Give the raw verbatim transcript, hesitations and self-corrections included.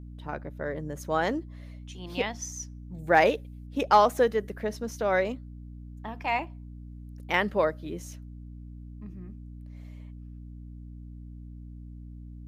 cinematographer in this one. Genius. He, right? He also did The Christmas Story. Okay. And Porky's.